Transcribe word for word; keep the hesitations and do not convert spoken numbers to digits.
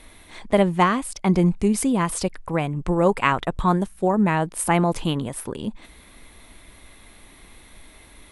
that a vast and enthusiastic grin broke out upon the four mouths simultaneously.